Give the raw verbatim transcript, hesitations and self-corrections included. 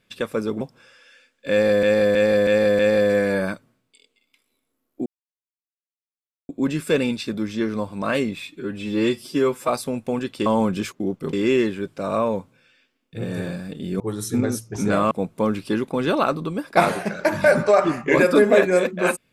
quer fazer alguma... É... O, o diferente dos dias normais, eu diria que eu faço um pão de queijo. Não, desculpa, eu queijo e tal. Uhum. É, e eu Coisa assim mais especial. Não, com pão de queijo congelado do mercado, cara. Eu tô- eu já tô Boto- imaginando que você